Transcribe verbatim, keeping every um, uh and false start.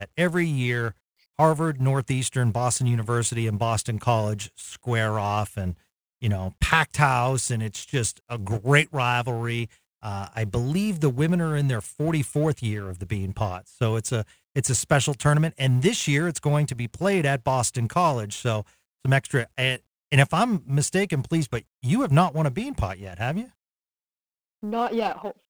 that every year Harvard, Northeastern, Boston University, and Boston College square off, and, you know, packed house, and it's just a great rivalry. Uh, I believe the women are in their forty-fourth year of the Beanpots, so it's a it's a special tournament, and this year it's going to be played at Boston College, so some extra. And if I'm mistaken, please, but you have not won a Beanpot yet, have you? Not yet.